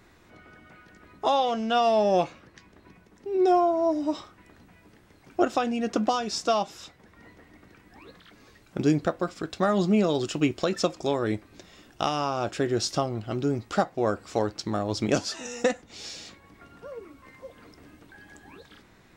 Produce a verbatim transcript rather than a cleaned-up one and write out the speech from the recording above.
Oh no! No! What if I needed to buy stuff? I'm doing prep work for tomorrow's meals, which will be plates of glory. Ah, traitorous tongue. I'm doing prep work for tomorrow's meals.